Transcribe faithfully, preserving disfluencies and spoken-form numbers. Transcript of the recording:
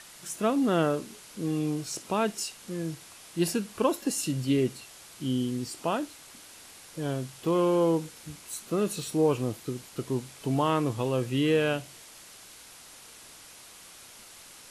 Странно м, спать, э, если просто сидеть и не спать, э, то становится сложно. Такой туман в голове.